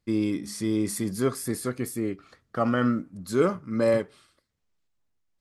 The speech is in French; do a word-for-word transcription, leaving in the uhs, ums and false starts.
Et c'est c'est dur, c'est sûr que c'est quand même dur, mais